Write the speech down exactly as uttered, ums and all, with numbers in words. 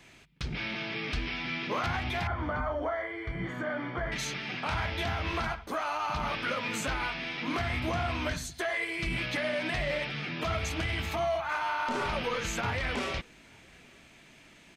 I got my ways and bitch, I got my problems. I made one mistake and it bugs me for hours. I am